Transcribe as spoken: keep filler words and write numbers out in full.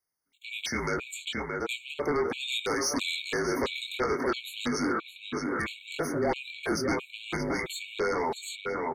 Two minutes, two minutes, dicey, and then F one has been battle, battle.